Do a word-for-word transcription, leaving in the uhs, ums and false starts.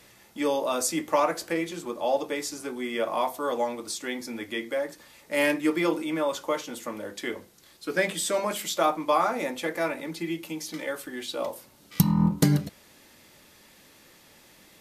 You'll uh, see products pages with all the basses that we uh, offer, along with the strings and the gig bags, and you'll be able to email us questions from there too. So thank you so much for stopping by, and check out an M T D Kingston Air for yourself.